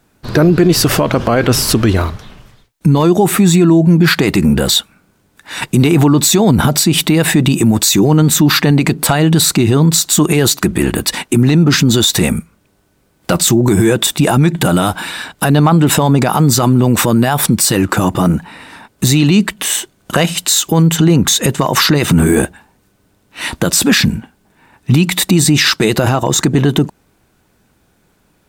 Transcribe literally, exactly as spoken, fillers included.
dann bin ich sofort dabei, das zu bejahen. Neurophysiologen bestätigen das. In der Evolution hat sich der für die Emotionen zuständige Teil des Gehirns zuerst gebildet, im limbischen System. Dazu gehört die Amygdala, eine mandelförmige Ansammlung von Nervenzellkörpern. Sie liegt rechts und links, etwa auf Schläfenhöhe. Dazwischen liegt die sich später herausgebildete